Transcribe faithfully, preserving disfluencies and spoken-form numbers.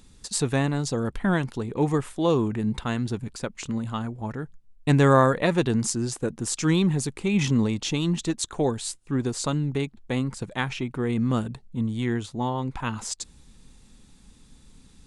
Savannas are apparently overflowed in times of exceptionally high water, and there are evidences that the stream has occasionally changed its course through the sun-baked banks of ashy gray mud in years long past.